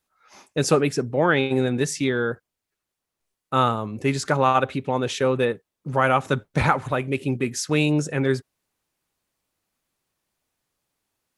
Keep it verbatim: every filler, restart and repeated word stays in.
And so it makes it boring. And then this year, um, they just got a lot of people on the show that right off the bat were like making big swings. And there's